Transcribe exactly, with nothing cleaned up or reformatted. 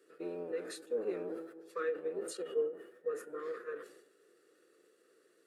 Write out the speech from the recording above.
being next to him five minutes ago was now an